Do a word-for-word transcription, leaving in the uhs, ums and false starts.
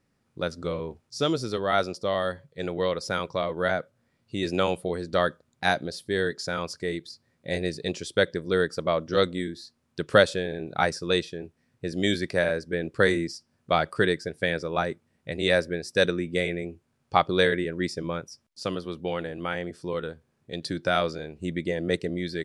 Let's go. Summers is a rising star in the world of SoundCloud rap. He is known for his dark, atmospheric soundscapes and his introspective lyrics about drug use, depression, and isolation. His music has been praised by critics and fans alike, and he has been steadily gaining popularity in recent months. Summers was born in Miami, Florida in two thousand. He began making music